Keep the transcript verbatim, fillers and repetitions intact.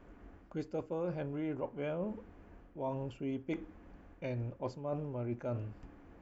Christopher Henry Rothwell Wang Sui Pick and Osman Merican